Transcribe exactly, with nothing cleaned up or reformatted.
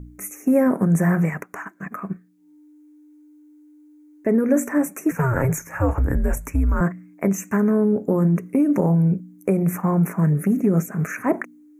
Jetzt hier unser Werbepartner kommen. Wenn du Lust hast, tiefer einzutauchen in das Thema Entspannung und Übung in Form von Videos am Schreibtisch,